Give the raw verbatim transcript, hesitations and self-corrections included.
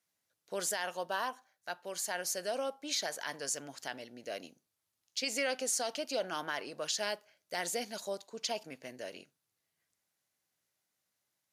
پر زرق و برق و پر سر و صدا را بیش از اندازه محتمل می‌دانیم. چیزی را که ساکت یا نامرئی باشد در ذهن خود کوچک می‌پنداریم.